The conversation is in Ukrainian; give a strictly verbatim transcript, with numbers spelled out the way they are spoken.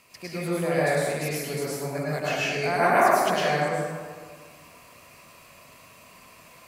Дозволяю собі свій висловити перший раз,